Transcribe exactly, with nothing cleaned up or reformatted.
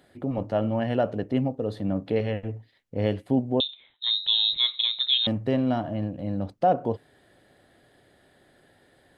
como tal no es el atletismo, pero sino que es el, es el fútbol en, la, en, en los tacos.